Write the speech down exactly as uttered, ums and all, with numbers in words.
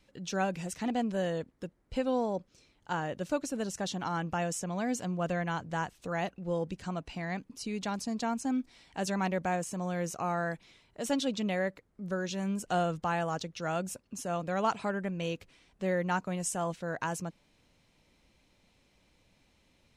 drug has kind of been the, the pivotal Uh, the focus of the discussion on biosimilars and whether or not that threat will become apparent to Johnson and Johnson. As a reminder, biosimilars are essentially generic versions of biologic drugs, so they're a lot harder to make. They're not going to sell for as much